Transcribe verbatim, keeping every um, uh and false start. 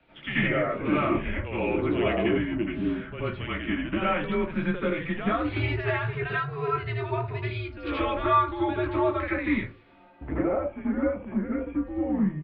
Scherzo, oh, wat maak je dit? Wat maak je dit? Dai, идёте за старый час? Ciao Franco, ben trovato a te. Grazie, grazie, grazie a voi.